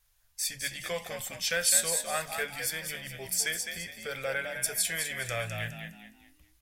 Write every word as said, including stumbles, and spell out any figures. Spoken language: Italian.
Si dedicò con successo anche al disegno di bozzetti per la realizzazione di medaglie.